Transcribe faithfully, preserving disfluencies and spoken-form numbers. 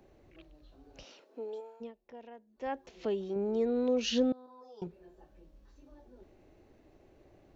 Меня города твои не нужны.